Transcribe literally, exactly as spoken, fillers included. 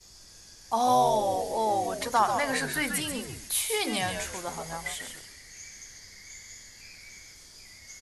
哦哦，我知道，那个是最近去年出的，好像是。